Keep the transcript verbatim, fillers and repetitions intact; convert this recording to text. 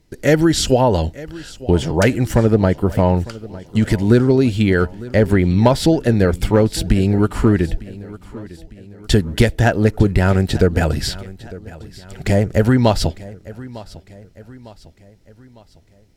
Every swallow was right in front of the microphone. You could literally hear every muscle in their throats being recruited to get that liquid down into their bellies. Okay? Every muscle.